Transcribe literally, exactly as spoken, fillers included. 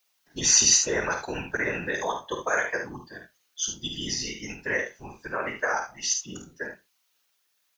Il sistema comprende otto paracadute, suddivisi in tre funzionalità distinte.